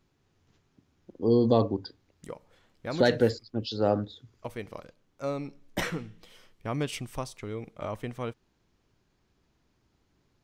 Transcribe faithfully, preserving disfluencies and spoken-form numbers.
Äh, war gut. Ja. Wir haben Zweitbestes schon... Match des Abends. Auf jeden Fall. Ähm, wir haben jetzt schon fast, Entschuldigung, äh, auf jeden Fall